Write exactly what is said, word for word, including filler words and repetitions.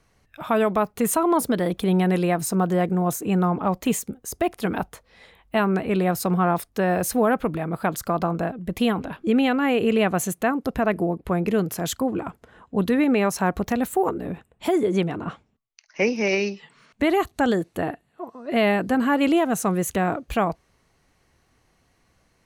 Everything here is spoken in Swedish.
har jobbat tillsammans med dig kring en elev som har diagnos inom autismspektrumet. En elev som har haft svåra problem med självskadande beteende. Jimena är elevassistent och pedagog på en grundsärskola. Och du är med oss här på telefon nu. Hej Jimena! Hej hej! Berätta lite. Den här eleven som vi ska prata